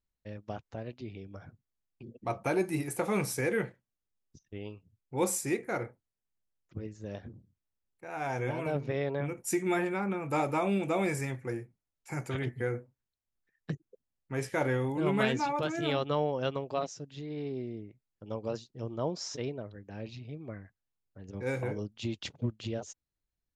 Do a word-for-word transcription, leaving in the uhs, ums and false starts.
É batalha de rima. Batalha de... Você tá falando sério? Sim, Você, cara? pois é. Nada a Caramba, ver, eu né? não consigo imaginar, não. Dá, dá um, dá um exemplo aí. Tô brincando. Mas, cara, eu não Não, mas imaginava tipo também, assim, eu não. não, eu não gosto de, eu não gosto, de- eu não sei, na verdade, rimar. Mas eu Aham. falo de tipo de ação.